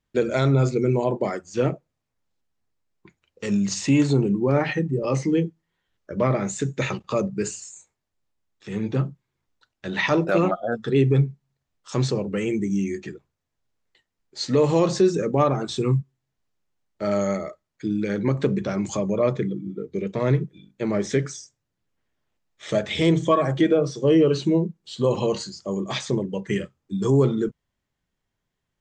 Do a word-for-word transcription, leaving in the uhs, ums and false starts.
الآن نازلة منه أربع أجزاء. السيزون الواحد يا أصلي عبارة عن ست حلقات بس. فهمت؟ الحلقة تمام. تقريبا خمسة وأربعين دقيقة كده. سلو هورسز عبارة عن شنو؟ آه المكتب بتاع المخابرات البريطاني ام اي ستة فاتحين فرع كده صغير اسمه سلو هورسز او الاحصنه البطيئه، اللي هو اللي